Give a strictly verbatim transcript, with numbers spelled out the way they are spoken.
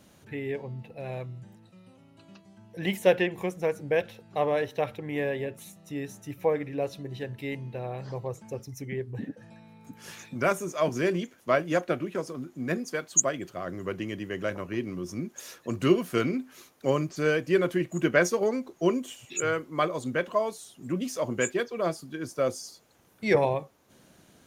und ähm, liegt seitdem größtenteils im Bett, aber ich dachte mir, jetzt die, die Folge, die lasse ich mir nicht entgehen, da noch was dazu zu geben. Das ist auch sehr lieb, weil ihr habt da durchaus nennenswert zu beigetragen über Dinge, die wir gleich noch reden müssen und dürfen. Und äh, dir natürlich gute Besserung und äh, mal aus dem Bett raus. Du liegst auch im Bett jetzt oder hast du, ist das... Ja.